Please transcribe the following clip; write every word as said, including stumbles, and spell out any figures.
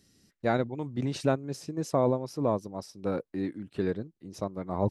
Yani bunun bilinçlenmesini sağlaması lazım aslında e, ülkelerin, insanlarına,